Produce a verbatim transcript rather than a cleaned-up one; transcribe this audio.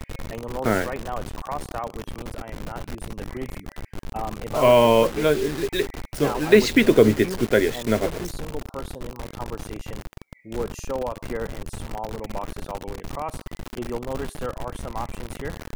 And you'll notice right. right now it's crossed out, which means I am not using the grid view. Um, if I was to click it, そう now レ I シ would ピとか見て click 作ったりは view, し and なかった every です。 single person in my conversation would show up here in small little boxes all the way across. If you'll notice, there are some options here